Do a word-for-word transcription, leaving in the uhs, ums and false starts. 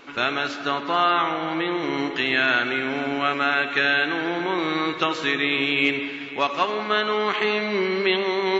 فما استطاعوا من قيام وما كانوا منتصرين. وقوم نوح من